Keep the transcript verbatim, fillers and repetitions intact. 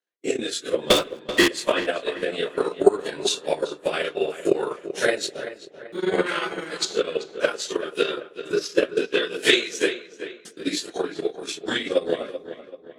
in this coma is find out that many of her organs are viable for transplant. And so that's sort of the, the step that they're the phase that, at least according to what we're reading online,